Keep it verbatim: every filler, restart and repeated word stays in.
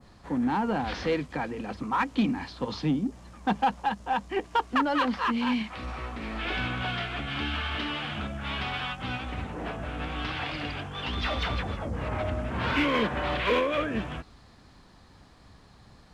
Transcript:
O nada acerca de las máquinas, ¿o sí? No lo sé. ¡Ay!